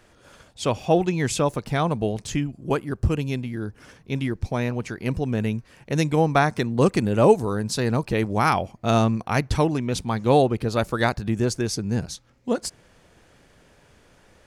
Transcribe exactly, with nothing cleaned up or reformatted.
So holding yourself accountable to what you're putting into your into your plan, what you're implementing, and then going back and looking it over and saying, okay, wow, um, I totally missed my goal because I forgot to do this, this, and this. Let's